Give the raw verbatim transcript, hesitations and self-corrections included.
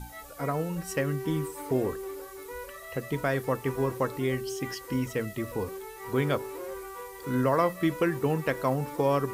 around seventy-four, thirty-five, forty-four, forty-eight, sixty, seventy-four, going up. A lot of people don't account for